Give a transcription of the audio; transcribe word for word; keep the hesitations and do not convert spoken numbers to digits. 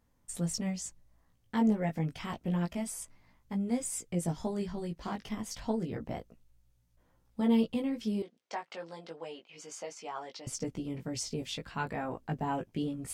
Listeners, I'm the Reverend Kat Benakis, and this is a Holy Holy Podcast Holier Bit. When I interviewed Doctor Linda Waite, who's a sociologist at the University of Chicago, about being